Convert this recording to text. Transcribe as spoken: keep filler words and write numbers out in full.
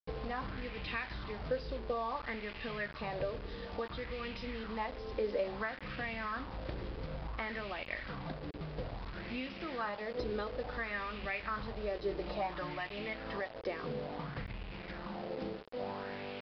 Now that you've attached your crystal ball and your pillar candle, what you're going to need next is a red crayon and a lighter. Use the lighter to melt the crayon right onto the edge of the candle, letting it drip down.